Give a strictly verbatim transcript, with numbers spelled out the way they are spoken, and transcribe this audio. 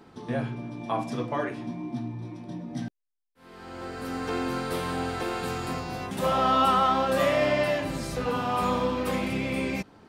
Yeah, off to the party. Falling slowly.